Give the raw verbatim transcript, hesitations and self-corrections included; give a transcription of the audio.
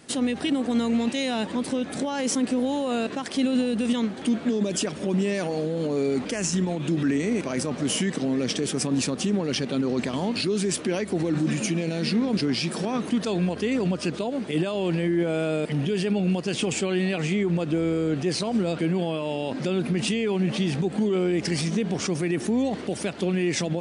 Sur mes prix, donc on a augmenté euh, entre trois et cinq euros euh, par kilo de, de viande. Toutes nos matières premières ont euh, quasiment doublé. Par exemple, le sucre, on l'achetait soixante-dix centimes, on l'achète un euro quarante. J'ose espérer qu'on voit le bout du tunnel un jour, j'y crois. Tout a augmenté au mois de septembre. Et là, on a eu euh, une deuxième augmentation sur l'énergie au mois de décembre. Là, que nous, euh, dans notre métier, on utilise beaucoup l'électricité pour chauffer les fours, pour faire tourner les chambres.